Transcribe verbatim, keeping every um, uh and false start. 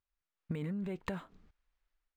mellemvægter